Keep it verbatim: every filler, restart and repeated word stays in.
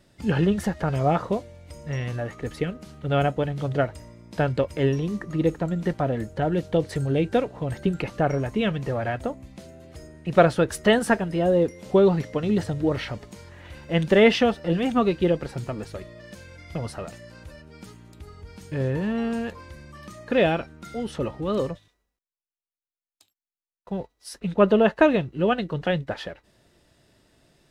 Los links están abajo en la descripción, donde van a poder encontrar tanto el link directamente para el Tabletop Simulator, juego en Steam que está relativamente barato, y para su extensa cantidad de juegos disponibles en Workshop. Entre ellos, el mismo que quiero presentarles hoy. Vamos a ver. Eh, crear un solo jugador. Como, en cuanto lo descarguen, lo van a encontrar en taller.